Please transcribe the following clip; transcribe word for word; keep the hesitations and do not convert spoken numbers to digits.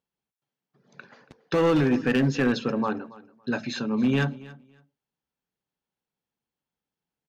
Todo le diferencia de su hermano: la fisonomía